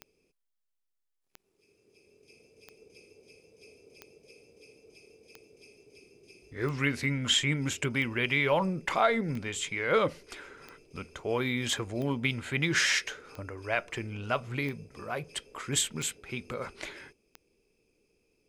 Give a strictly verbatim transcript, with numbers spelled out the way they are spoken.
Everything seems to be ready on time this year. The toys have all been finished and are wrapped in lovely, bright Christmas paper.